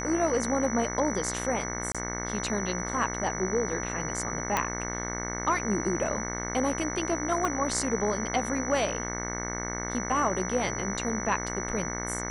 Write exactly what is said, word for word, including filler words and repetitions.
Udo is one of my oldest friends." He turned and clapped that bewildered highness on the back. "Aren't you, Udo? And I can think of no one more suitable in every way." He bowed again and turned back to the prince.